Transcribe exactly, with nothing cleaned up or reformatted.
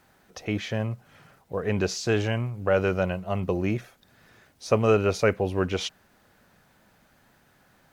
hesitation or indecision rather than an unbelief. Some of the disciples were just